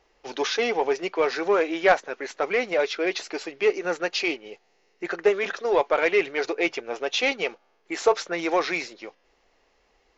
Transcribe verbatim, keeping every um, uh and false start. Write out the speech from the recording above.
В душе его возникло живое и ясное представление о человеческой судьбе и назначении, и когда мелькнула параллель между этим назначением и собственной его жизнью,